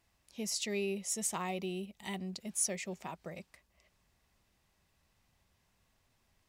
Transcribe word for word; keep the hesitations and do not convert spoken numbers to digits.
history, society, and its social fabric.